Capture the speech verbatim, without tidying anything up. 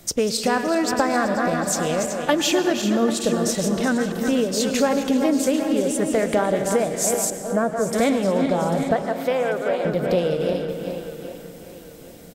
Space Travelers, Bionic Bants here. I'm sure that most of us have encountered theists who try to convince atheists that their God exists. Not just any old God, but a fair brand of deity.